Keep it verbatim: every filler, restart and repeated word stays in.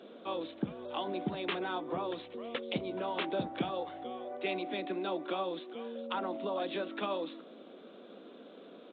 Only flame when I roast, and you know I'm the GOAT. Danny Phantom, no ghost. I don't flow, I just coast.